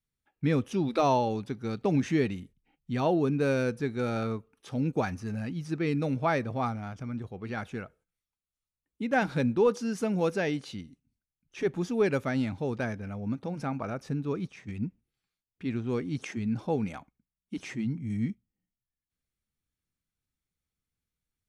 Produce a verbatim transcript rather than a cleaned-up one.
没有注到这个洞穴里，姚文的这个虫管子呢一直被弄坏的话呢，他们就活不下去了。一旦很多只生活在一起，却不是为了繁衍后代的呢，我们通常把它称作一群，譬如说一群候鸟，一群鱼。